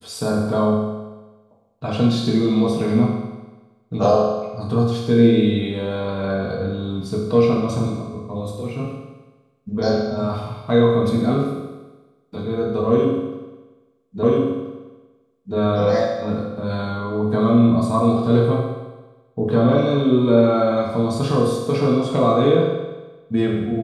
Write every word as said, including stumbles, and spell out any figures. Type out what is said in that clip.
في السعر بتاعه. عشان تشتريه من مصر هنا انت اه. هتروح تشتري آه، ال ستاشر مثلا او ال خمستاشر حلو. بحاجة وخمسين ألف. ده غير الضرايب. ده تمام. آه، وكمان أسعار مختلفة. وكمان ال خمستاشر وال ستاشر النسخة العادية بيبقوا